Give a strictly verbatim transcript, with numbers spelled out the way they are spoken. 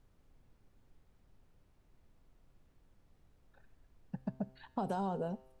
好的，好的。